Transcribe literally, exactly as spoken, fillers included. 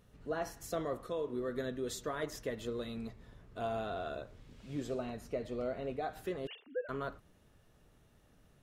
Last summer of Code, we were going to do a stride scheduling uh, userland scheduler, and it got finished. I'm not